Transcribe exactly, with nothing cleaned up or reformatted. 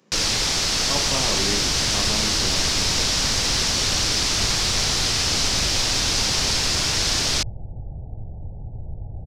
How far away is Calvary from my